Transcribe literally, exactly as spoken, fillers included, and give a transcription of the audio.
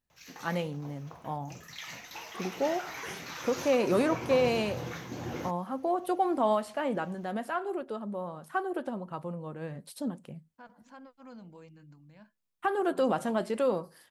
안에 있는. 어. 그리고 그렇게 여유롭게 어, 하고 조금 더 시간이 남는다면 산후루도 한번 산후루도 한번 가보는 거를 추천할게. 산, 산후로는 뭐 있는 동네야? 산후루도 마찬가지로